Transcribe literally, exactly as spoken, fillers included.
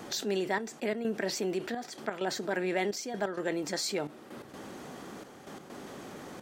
Els militants eren imprescindibles per la supervivència de l'organització.